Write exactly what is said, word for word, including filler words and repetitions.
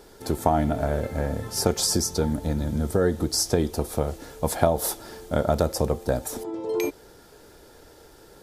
To find a, a, such system in, in a very good state of, uh, of health uh, at that sort of depth.